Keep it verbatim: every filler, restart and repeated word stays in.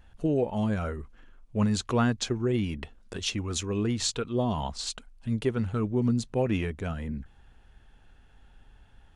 Poor Io, one is glad to read that she was released at last and given her woman's body again.